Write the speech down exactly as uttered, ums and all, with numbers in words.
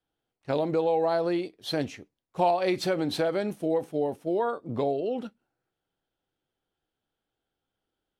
Tell them Bill O'Reilly sent you. Call eight seven seven, four four four, GOLD.